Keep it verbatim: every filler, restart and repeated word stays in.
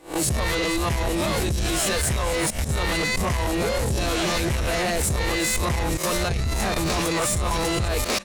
coming along, using these set stones, loving the prong. Now you ain't never had someone this long, one night have them in my song like